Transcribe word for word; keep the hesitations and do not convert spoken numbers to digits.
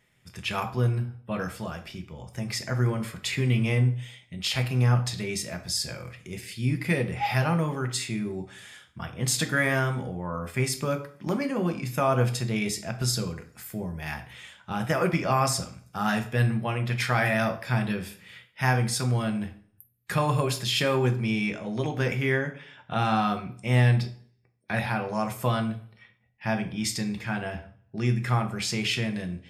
with the Joplin Butterfly people. Thanks everyone for tuning in and checking out today's episode. If you could head on over to my Instagram or Facebook, let me know what you thought of today's episode format. Uh, that would be awesome. Uh, I've been wanting to try out kind of having someone co-host the show with me a little bit here. Um, and I had a lot of fun having Easton kind of lead the conversation and